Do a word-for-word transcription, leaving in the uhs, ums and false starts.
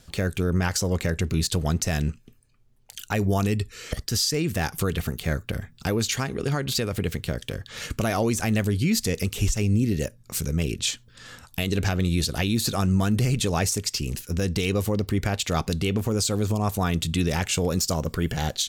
character, max level character boost to one ten. I wanted to save that for a different character. I was trying really hard to save that for a different character, but I always, I never used it in case I needed it for the mage. I ended up having to use it. I used it on Monday, July sixteenth, the day before the pre-patch dropped, the day before the servers went offline to do the actual install the pre-patch.